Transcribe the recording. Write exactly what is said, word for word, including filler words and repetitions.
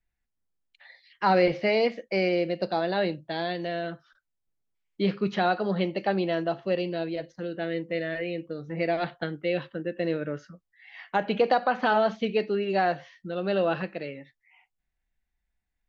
A veces eh, me tocaba en la ventana y escuchaba como gente caminando afuera y no había absolutamente nadie, entonces era bastante, bastante tenebroso. ¿A ti qué te ha pasado así que tú digas, no me lo vas a creer?